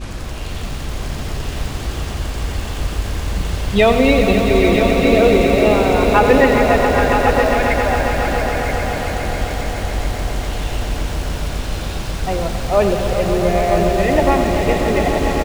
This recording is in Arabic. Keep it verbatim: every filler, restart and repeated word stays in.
يومي يومي يومي حابلنا ايوه اقول لك اللي انا بعمل